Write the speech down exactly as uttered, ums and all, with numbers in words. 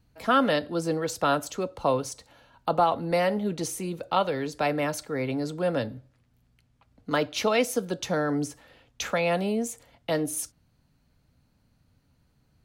Comment was in response to a post about men who deceive others by masquerading as women. My choice of the terms trannies and